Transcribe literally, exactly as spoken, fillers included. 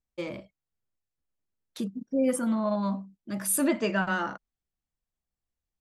て、結局、その、なんか全てが